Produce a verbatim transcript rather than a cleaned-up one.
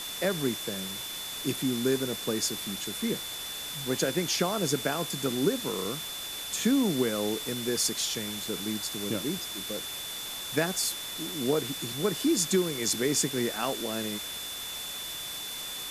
everything if you live in a place of future fear, which I think Sean is about to deliver to Will in this exchange that leads to what yeah. it leads to. But that's what he, what he's doing is basically outlining